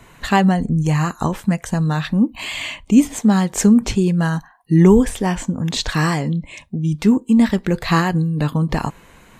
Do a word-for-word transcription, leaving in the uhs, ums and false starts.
dreimal im Jahr aufmerksam machen. Dieses Mal zum Thema Loslassen und Strahlen, wie du innere Blockaden, darunter auch